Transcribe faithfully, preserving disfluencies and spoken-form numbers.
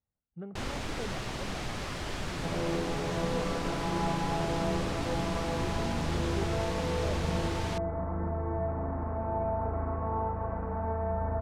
नोंथाङा फोरमायनो हागोन नामा?